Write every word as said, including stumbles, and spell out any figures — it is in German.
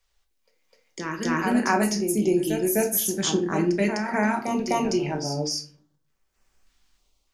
Darin, Darin arbeitet sie den Gegensatz zwischen Ambedkar und Gandhi heraus.